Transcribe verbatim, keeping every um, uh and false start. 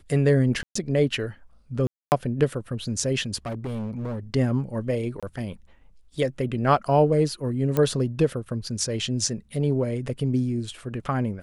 In their intrinsic nature, those often differ from sensations by being more dim or vague or faint, yet they do not always or universally differ from sensations in any way that can be used for defining them.